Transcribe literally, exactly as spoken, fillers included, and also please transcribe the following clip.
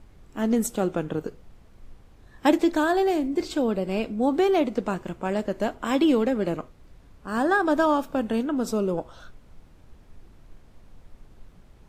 Uninstall பண்றது. அடுத்து காலையில எந்திரிச்ச உடனே மொபைல் எடுத்து பாக்குற பழக்கத்தை அடியோட விடணும். அலாம தான் ஆஃப் பண்றேன்னு நம்ம சொல்லுவோம்.